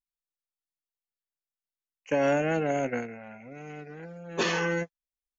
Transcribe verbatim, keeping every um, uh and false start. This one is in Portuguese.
Tararararara.